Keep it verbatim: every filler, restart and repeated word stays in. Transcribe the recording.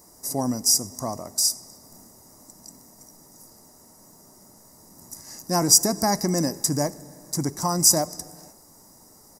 performance of products. Now, to step back a minute to that, to the concept